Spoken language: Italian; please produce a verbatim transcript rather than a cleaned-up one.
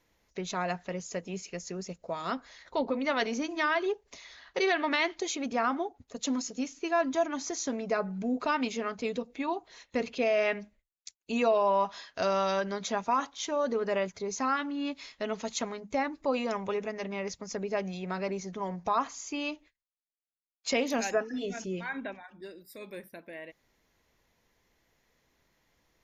speciale a fare statistica, queste cose qua. Comunque mi dava dei segnali. Arriva il momento, ci vediamo, facciamo statistica. Il giorno stesso mi dà buca, mi dice non ti aiuto più perché io eh, non ce la faccio, devo dare altri esami, eh, non facciamo in tempo, io non voglio prendermi la responsabilità di magari se tu non passi. Cioè, io sono Guarda, stata ti faccio una mesi. domanda, ma gi- solo per sapere.